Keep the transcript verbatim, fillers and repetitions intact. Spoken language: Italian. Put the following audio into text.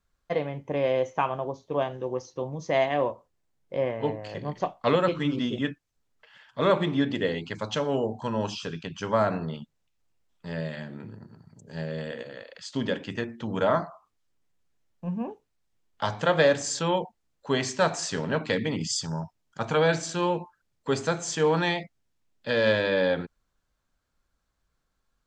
mentre stavano costruendo questo museo. Eh, non Ok, so, tu allora che quindi dici? io, allora quindi io direi che facciamo conoscere che Giovanni ehm, eh, studia architettura Mhm. attraverso questa azione. Ok, benissimo. Attraverso questa azione